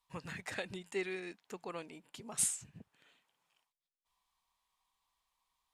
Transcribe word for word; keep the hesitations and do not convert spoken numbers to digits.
なんか似てるところに行きます。